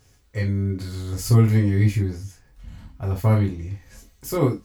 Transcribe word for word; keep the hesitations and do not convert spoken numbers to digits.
and solving your issues as a family. So